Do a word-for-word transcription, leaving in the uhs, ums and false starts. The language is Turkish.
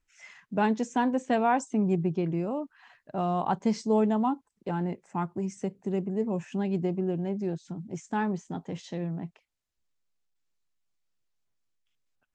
Bence sen de seversin gibi geliyor. Ee, Ateşle oynamak yani farklı hissettirebilir, hoşuna gidebilir. Ne diyorsun? İster misin ateş çevirmek?